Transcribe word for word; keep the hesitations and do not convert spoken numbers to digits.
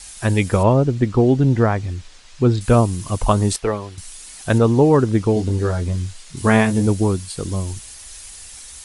And the god of the golden dragon was dumb upon his throne, and the lord of the golden dragon ran in the woods alone.